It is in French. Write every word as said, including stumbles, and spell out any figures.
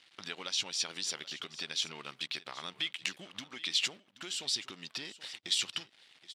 des relations et services avec les comités nationaux olympiques et paralympiques. Du coup, double question, que sont ces comités et surtout,